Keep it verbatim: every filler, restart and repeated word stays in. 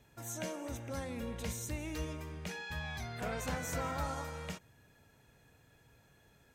It was plain to see, 'cause I saw